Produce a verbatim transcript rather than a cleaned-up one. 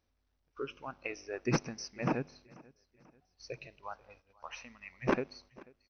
First one is the distance method. Second one is the parsimony method.